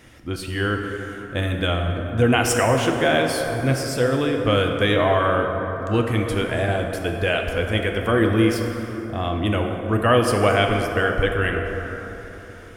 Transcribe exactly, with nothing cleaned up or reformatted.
this year, and uh, they're not scholarship guys necessarily, but they are looking to add to the depth. I think at the very least, um, you know, regardless of what happens with Barrett Pickering,